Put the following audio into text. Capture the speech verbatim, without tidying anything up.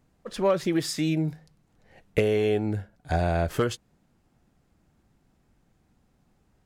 What was he was seen in uh, first